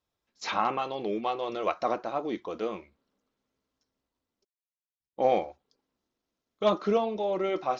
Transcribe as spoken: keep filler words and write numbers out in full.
사만 원, 오만 원을 왔다 갔다 하고 있거든. 어. 그러니까 그런 거를 봤,